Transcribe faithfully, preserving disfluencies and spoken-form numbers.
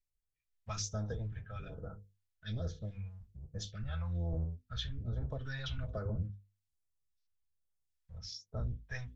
Bastante complicado, la verdad. Además, con España no hubo hace un, hace un par de días un apagón bastante